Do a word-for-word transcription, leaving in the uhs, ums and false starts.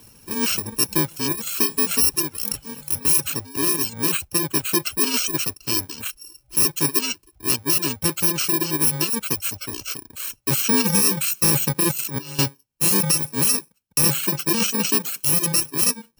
Relationships